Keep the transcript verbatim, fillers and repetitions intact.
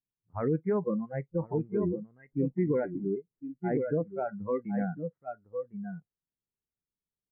ভাৰতীয় গণনাট্য সংঘৰ শিল্পীগৰাকীলৈ আদ্য শ্ৰাদ্ধৰ দিনা